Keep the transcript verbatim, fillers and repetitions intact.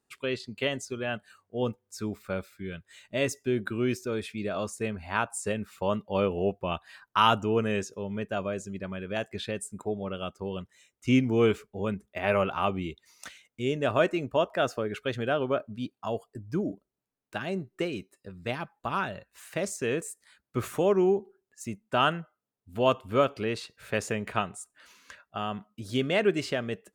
sprechen, kennenzulernen und zu verführen. Es begrüßt euch wieder aus dem Herzen von Europa Adonis und mit dabei sind wieder meine wertgeschätzten Co-Moderatoren Teen Wolf und Errol Abi. In der heutigen Podcast-Folge sprechen wir darüber, wie auch du dein Date verbal fesselst, bevor du sie dann wortwörtlich fesseln kannst. Ähm, je mehr du dich ja mit